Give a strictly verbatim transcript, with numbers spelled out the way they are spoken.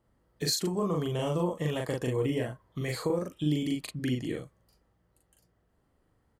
Estuvo nominado en la categoría Mejor Lyric Video.